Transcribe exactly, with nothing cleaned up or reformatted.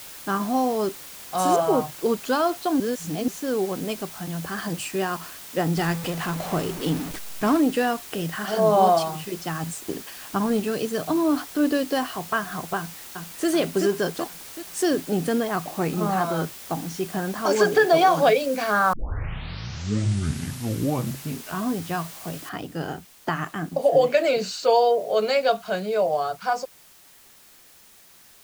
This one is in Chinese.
然后其实我哦，我主要重点是那次我那个朋友他很需要人家给他回应，然后你就要给他很多情哦，绪价值，然后你就一直哦对对对，好棒好棒啊，其实也不是这种，是你真的要回应他的嗯，东西，可能他哦，问你一是真的个问题，要回应他。问你一个问题，然后你就要回他一个答案我之类的。我跟你说，我那个朋友啊，他说